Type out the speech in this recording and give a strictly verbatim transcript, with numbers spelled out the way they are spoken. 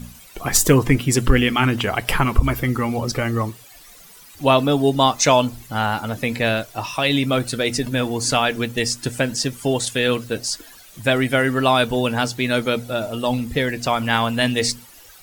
I still think he's a brilliant manager. I cannot put my finger on what was going wrong. Well, Millwall march on, uh, and I think a, a highly motivated Millwall side with this defensive force field that's very, very reliable and has been over a, a long period of time now, and then this